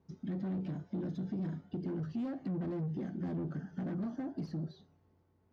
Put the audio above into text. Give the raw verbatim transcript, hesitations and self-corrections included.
Retórica, Filosofía y Teología en Valencia, Daroca, Zaragoza y Sos.